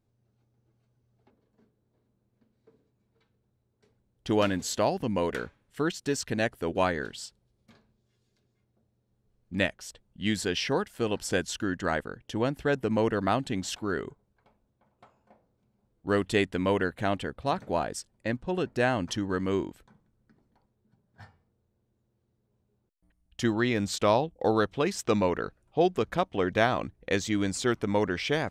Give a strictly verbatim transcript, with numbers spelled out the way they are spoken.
To uninstall the motor, first disconnect the wires. Next, use a short Phillips head screwdriver to unthread the motor mounting screw. Rotate the motor counterclockwise and pull it down to remove. To reinstall or replace the motor, hold the coupler down as you insert the motor shaft